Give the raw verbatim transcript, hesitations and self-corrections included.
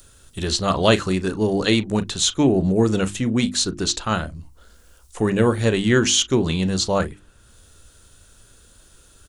It is not likely that little Abe went to school more than a few weeks at this time, for he never had a year's schooling in his life.